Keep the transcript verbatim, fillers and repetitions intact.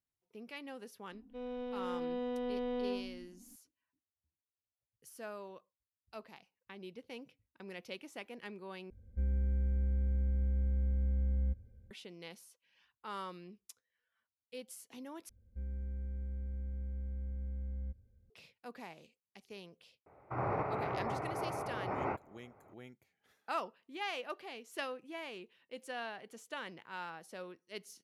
think I know this one. Um, it is so okay. I need to think. I'm going to take a second. I'm going Martianness. Um, it's I know it's okay. I think. Okay, I'm just gonna say stun. Wink, wink, wink. Oh, yay! Okay, so yay! It's a it's a stun. Uh, so it's